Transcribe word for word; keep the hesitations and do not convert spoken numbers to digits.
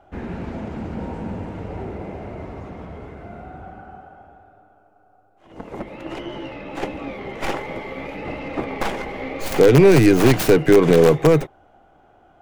Стальной язык саперной лопаты